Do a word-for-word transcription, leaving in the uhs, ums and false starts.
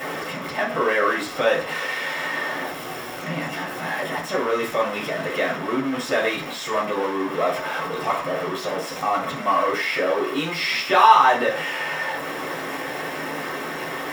contemporaries, but man, that's a really fun weekend. Again, Ruud Musetti, Cerundolo Rublev. We'll talk about the results on tomorrow's show. In Stade,